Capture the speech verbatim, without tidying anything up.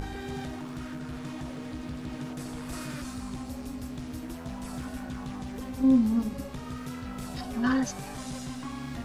うんうん。します。